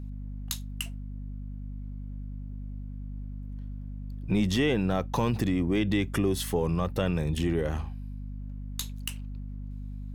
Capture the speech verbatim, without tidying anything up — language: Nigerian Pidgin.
Niger na country wey dey close for northern Nigeria.